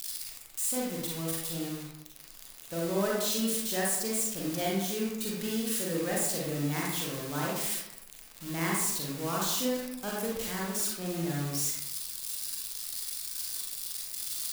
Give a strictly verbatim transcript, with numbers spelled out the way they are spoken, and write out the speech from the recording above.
Said the Dwarf King, "The Lord Chief Justice condemns you to be, for the rest of your natural life, Master Washer of the Palace Windows."